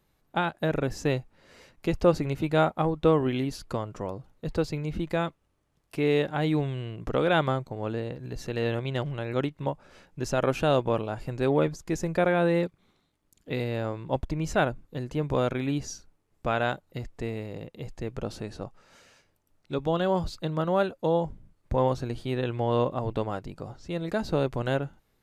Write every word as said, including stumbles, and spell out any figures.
A R C, que esto significa Auto Release Control. Esto significa que hay un programa, como le, le, se le denomina un algoritmo, desarrollado por la gente de Waves, que se encarga de eh, optimizar el tiempo de release para este, este proceso. Lo ponemos en manual o podemos elegir el modo automático. Si en el caso de poner